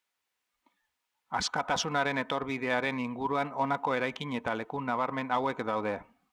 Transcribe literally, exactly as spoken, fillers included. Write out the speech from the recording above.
Askatasunaren etorbidearen inguruan honako eraikin eta leku nabarmen hauek daude.